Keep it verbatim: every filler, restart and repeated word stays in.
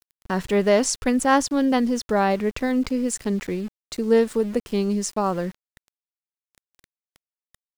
After this, Prince Asmund and his bride returned to his country to live with the king his father.